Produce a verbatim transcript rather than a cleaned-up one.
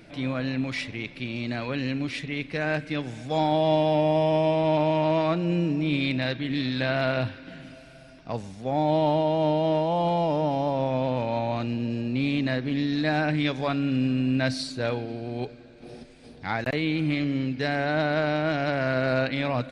والمشركين والمشركات الظانين بالله الظانين بالله ظن السوء عليهم دائرة